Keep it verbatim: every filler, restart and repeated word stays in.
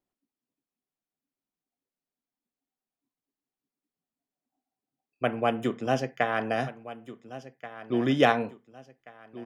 มันวันหยุดราชการนะมันวันหยุดราชการรู้หรือยังหยุดราชการ